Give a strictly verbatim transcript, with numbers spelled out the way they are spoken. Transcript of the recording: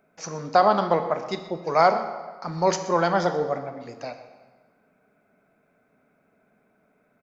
Afrontaven amb el Partit Popular amb molts problemes de governabilitat.